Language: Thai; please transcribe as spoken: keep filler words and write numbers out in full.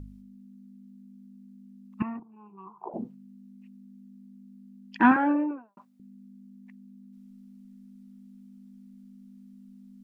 อืมอา